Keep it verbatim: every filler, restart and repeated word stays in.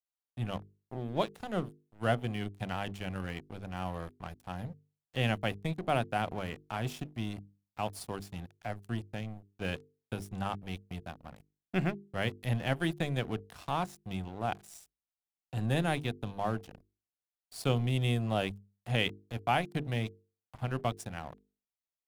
you know, what kind of revenue can I generate with an hour of my time? And if I think about it that way, I should be outsourcing everything that does not make me that money, mm-hmm. right? And everything that would cost me less. And then I get the margin. So meaning like, hey, if I could make one hundred bucks an hour